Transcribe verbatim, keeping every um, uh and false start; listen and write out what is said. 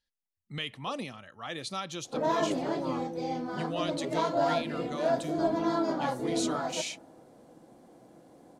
make money on it, right? It's not just a push for you want it to go green or go do, you know, research